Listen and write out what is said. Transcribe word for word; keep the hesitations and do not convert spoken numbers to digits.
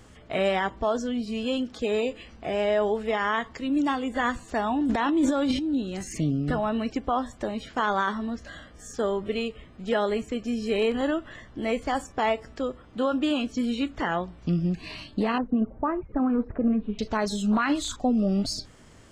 É, após um dia em que é, houve a criminalização da misoginia. Sim. Então é muito importante falarmos sobre violência de gênero nesse aspecto do ambiente digital. Uhum. Yasmin, quais são aí os crimes digitais os mais comuns